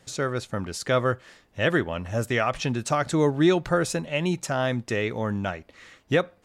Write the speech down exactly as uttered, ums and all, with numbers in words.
service from Discover. Everyone has the option to talk to a real person anytime, day or night. Yep,